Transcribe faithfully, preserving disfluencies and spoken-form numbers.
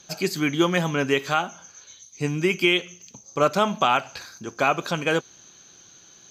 आज की इस वीडियो में हमने देखा हिंदी के प्रथम पाठ जो काव्यखंड का जो